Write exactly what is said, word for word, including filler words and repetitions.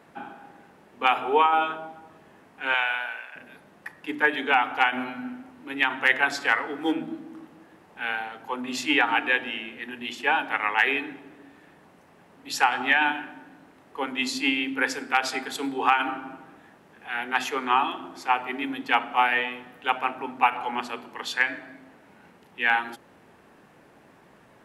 bahwa eh, kita juga akan menyampaikan secara umum eh, kondisi yang ada di Indonesia, antara lain misalnya kondisi presentasi kesembuhan eh, nasional saat ini mencapai delapan puluh empat koma satu persen, yang